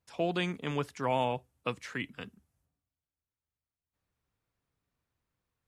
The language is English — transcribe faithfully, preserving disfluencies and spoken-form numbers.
holding and withdrawal of treatment.